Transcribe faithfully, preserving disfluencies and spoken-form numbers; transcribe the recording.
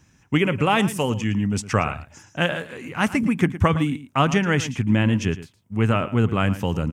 We're going to blindfold you and you must try. Uh, I think we could probably, our generation could manage it with a, with a blindfold on.